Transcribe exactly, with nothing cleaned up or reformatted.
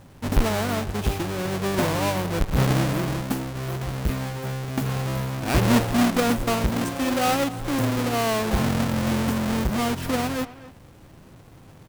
plan to share the world with you. And if you don't find this delightful, I'll try.